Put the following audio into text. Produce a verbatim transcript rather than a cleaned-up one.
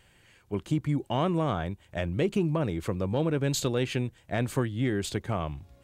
will keep you online and making money from the moment of installation and for years to come.